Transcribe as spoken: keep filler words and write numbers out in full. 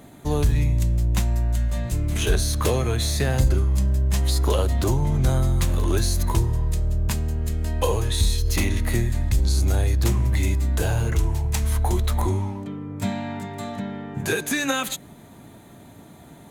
голові, вже скоро сяду, складу на листку, ось тільки знайду гітару в кутку, де ти навчиш.